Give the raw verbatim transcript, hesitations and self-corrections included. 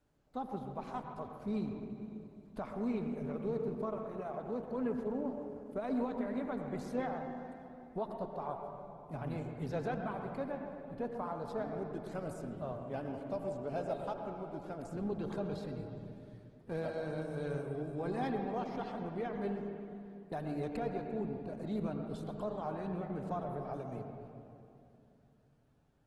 تحتفظ بحقك في تحويل عضوية الفرع إلى عضوية كل الفروع في أي وقت يعجبك بالسعر وقت التعاقد. يعني إذا زاد بعد كده بتدفع على سعر لمدة خمس سنين. آه. يعني محتفظ بهذا الحق لمدة خمس سنين. لمدة خمس سنين. آه والآن مرشح إنه بيعمل يعني يكاد يكون تقريبا استقر على إنه يعمل فرع في العالمين.